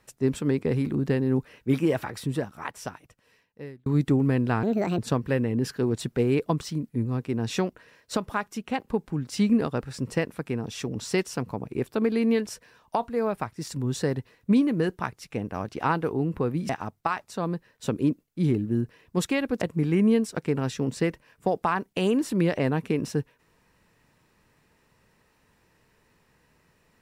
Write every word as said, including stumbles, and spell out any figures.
til dem, som ikke er helt uddannet endnu, hvilket jeg faktisk synes er ret sejt. Louis Dolman Lange hedder han, som blandt andet skriver tilbage om sin yngre generation. Som praktikant på Politikken og repræsentant for Generation Z, som kommer efter millennials, oplever jeg faktisk det modsatte. Mine medpraktikanter og de andre unge på avis er arbejdsomme som ind i helvede. Måske er det på, at millennials og Generation Z får bare en anelse mere anerkendelse,